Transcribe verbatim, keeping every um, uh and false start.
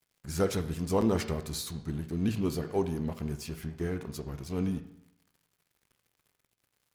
gesellschaftlichen Sonderstatus zubilligt und nicht nur sagt, oh, die machen jetzt hier viel Geld und so weiter, sondern die